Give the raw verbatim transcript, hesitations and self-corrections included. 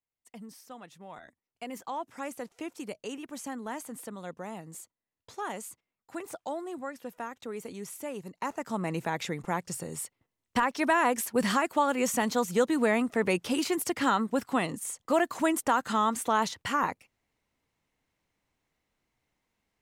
and so much more. And is all priced at fifty to eighty percent less than similar brands. Plus, Quince only works with factories that use safe and ethical manufacturing practices. Pack your bags with high-quality essentials you'll be wearing for vacations to come with Quince. Go to quince.com slash pack